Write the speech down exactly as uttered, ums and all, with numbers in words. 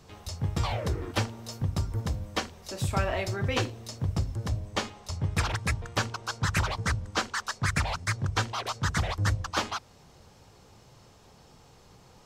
Let's try that over a beat.